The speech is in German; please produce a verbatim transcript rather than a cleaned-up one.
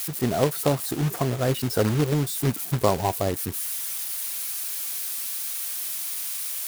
den Auftrag zu umfangreichen Sanierungs- und Umbauarbeiten.